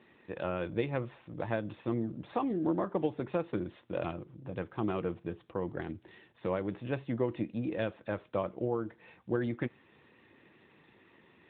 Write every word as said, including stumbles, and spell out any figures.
uh, they have had some some remarkable successes uh, that have come out of this program. So I would suggest you go to E F F dot org, where you can